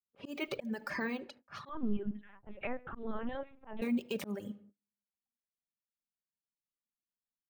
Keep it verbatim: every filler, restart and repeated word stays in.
located in the current commune of Ercolano, southern Italy.